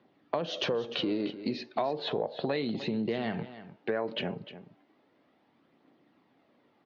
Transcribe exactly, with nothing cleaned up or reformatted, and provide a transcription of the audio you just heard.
Oostkerke is also a place in Dam, Belgium.